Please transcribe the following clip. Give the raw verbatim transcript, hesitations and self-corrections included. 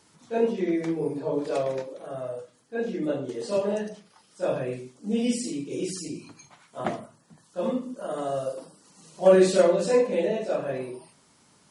跟住門徒就誒、呃、跟住問耶穌咧，就係呢啲事幾時啊？咁誒、呃，我哋上個星期咧就係、是、